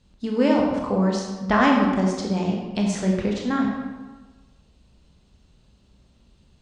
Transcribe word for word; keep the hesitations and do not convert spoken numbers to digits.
You will, of course, dine with us today and sleep here tonight.